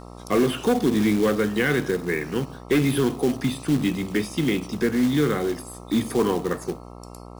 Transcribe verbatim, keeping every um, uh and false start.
allo scopo di riguadagnare terreno e di compi studi ed investimenti per migliorare il, il fonografo.